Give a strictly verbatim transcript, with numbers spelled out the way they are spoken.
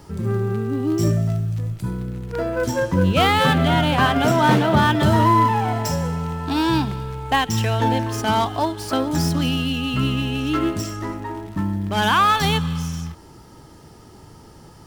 Yeah, Daddy, I know, I know, I know mm, that your lips are oh so sweet, but our lips